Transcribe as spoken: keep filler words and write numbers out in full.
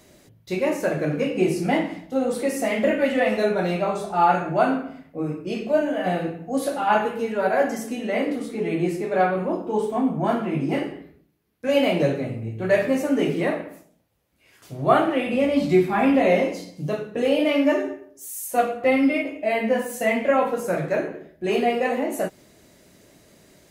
ठीक है, सर्कल के केस में। तो उसके सेंटर पे जो एंगल बनेगा उस आर्क वन इक्वल उस आर्क के द्वारा जिसकी लेंथ उसके रेडियस के बराबर हो, तो उसको हम वन रेडियन प्लेन एंगल कहेंगे। तो डेफिनेशन देखिए, one radian is defined as the plane angle subtended at the centre of a circle. Plane angle है